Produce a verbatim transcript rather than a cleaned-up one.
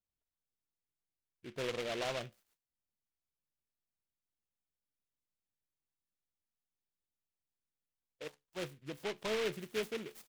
Y te lo regalaban. Eh, pues yo puedo decir que es el,